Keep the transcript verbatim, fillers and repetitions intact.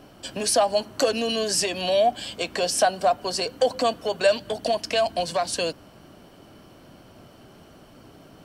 Nous savons que nous nous aimons et que ça ne va poser aucun problème. Au contraire, on va se